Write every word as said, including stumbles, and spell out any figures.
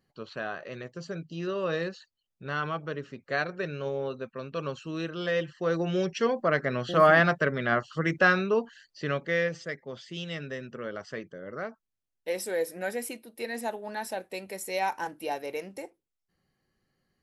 O sea, en este sentido es nada más verificar de no, de pronto no subirle el fuego mucho para que no se Ujú. vayan a terminar fritando, sino que se cocinen dentro del aceite, ¿verdad? Eso es. No sé si tú tienes alguna sartén que sea antiadherente.